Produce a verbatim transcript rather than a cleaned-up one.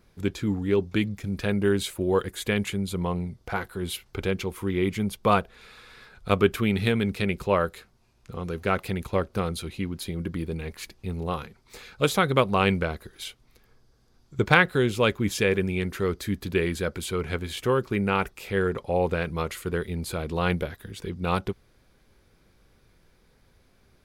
the two real big contenders for extensions among Packers' potential free agents. But uh, between him and Kenny Clark, uh, they've got Kenny Clark done, so he would seem to be the next in line. Let's talk about linebackers. The Packers, like we said in the intro to today's episode, have historically not cared all that much for their inside linebackers. They've not